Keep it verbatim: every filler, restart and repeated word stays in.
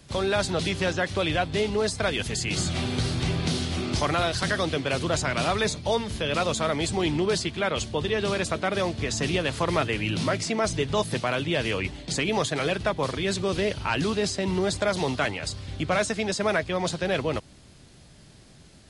Con las noticias de actualidad de nuestra diócesis. Jornada en Jaca con temperaturas agradables, once grados ahora mismo y nubes y claros. Podría llover esta tarde, aunque sería de forma débil. Máximas de doce para el día de hoy. Seguimos en alerta por riesgo de aludes en nuestras montañas. Y para este fin de semana, ¿qué vamos a tener? Bueno,